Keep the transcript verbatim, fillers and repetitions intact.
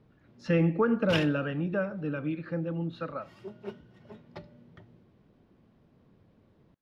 Se encuentra en la Avenida de la Virgen de Montserrat.